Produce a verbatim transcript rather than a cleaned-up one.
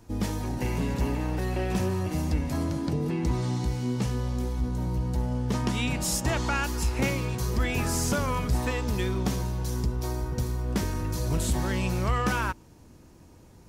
Each step I take brings something new. When spring arrives